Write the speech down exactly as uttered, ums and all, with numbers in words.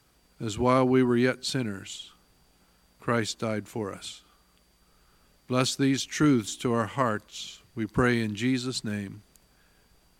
as while we were yet sinners, Christ died for us. Bless these truths to our hearts, we pray in Jesus' name.